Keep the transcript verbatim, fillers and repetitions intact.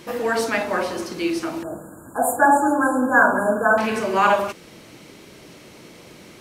force my horses to do something. Especially laying down. Laying down takes a lot of